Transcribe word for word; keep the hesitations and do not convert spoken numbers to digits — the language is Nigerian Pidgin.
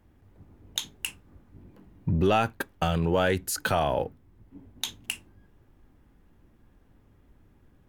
Black and white cow.